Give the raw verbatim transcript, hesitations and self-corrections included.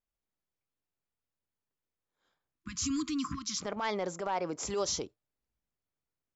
почему ты не хочешь нормально разговаривать с лешей